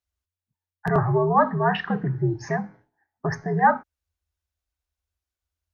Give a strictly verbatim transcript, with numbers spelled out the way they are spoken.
Рогволод важко підвівся, постояв